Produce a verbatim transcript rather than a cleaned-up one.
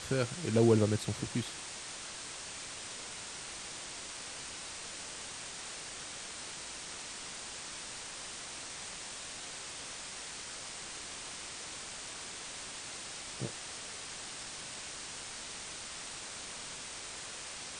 faire et là où elle va mettre son focus.